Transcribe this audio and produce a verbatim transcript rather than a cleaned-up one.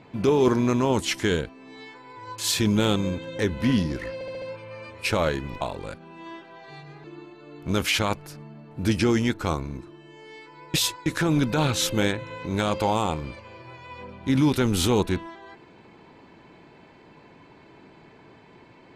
Dorn nochke, Sinan e bir, Qaj male. Në fshat, dëgjoj një këngë, si këngë dasme nga ato anë, I lutem Zotit